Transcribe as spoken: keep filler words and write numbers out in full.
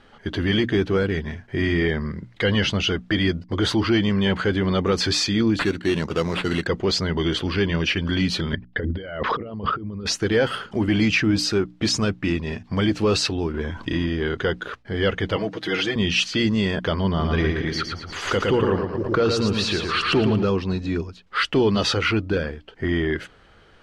Это великое творение. И, конечно же, перед богослужением необходимо набраться силы и терпения, потому что великопостные богослужения очень длительны, когда в храмах и монастырях увеличивается песнопение, молитвословие. И как яркое тому подтверждение чтение канона Андрея Крицкого, в котором указано все, что мы должны делать, что нас ожидает. И